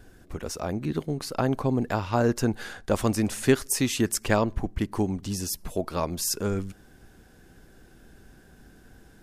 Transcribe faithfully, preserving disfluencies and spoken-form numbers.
das Eingliederungseinkommen erhalten. Davon sind vierzig jetzt Kernpublikum dieses Programms.